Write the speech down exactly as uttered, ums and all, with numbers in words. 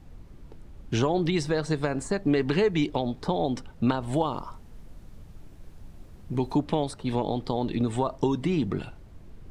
Jean dix, verset vingt-sept, « Mes brebis entendent ma voix ». Beaucoup pensent qu'ils vont entendre une voix audible.